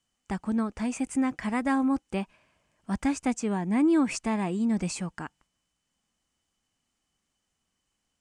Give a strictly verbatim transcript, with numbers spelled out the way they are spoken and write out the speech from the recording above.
たこの大切な体をもって私たちは何をしたらいいのでしょうか。